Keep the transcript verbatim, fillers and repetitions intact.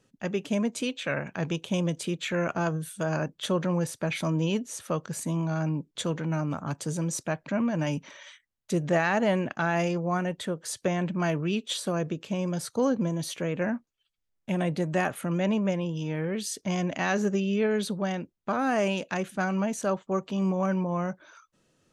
I became a teacher. I became a teacher of uh, children with special needs, focusing on children on the autism spectrum. And I did that, and I wanted to expand my reach, so I became a school administrator. And I did that for many, many years. And as the years went by, I found myself working more and more